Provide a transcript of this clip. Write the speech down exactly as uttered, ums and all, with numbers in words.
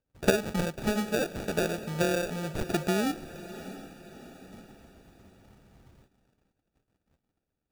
personal contact that there needs to be.